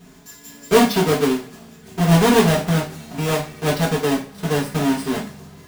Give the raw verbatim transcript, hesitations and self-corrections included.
Eutsi dut, baina gure darte dio WhatsAppeko zure ezten naziak.